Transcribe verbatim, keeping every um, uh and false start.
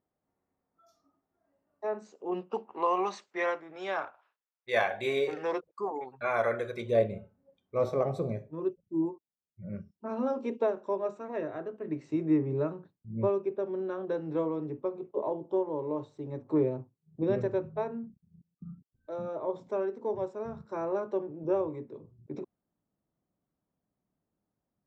Chance untuk lolos Piala Dunia. Ya, di menurutku ah, ronde ketiga ini. Lolos langsung ya? Menurutku, hmm. kalau kita, kalau nggak salah ya, ada prediksi dia bilang hmm. kalau kita menang dan draw lawan Jepang itu auto lolos, ingatku ya. Dengan hmm. catatan uh, Australia itu kalau nggak salah kalah atau draw gitu. Itu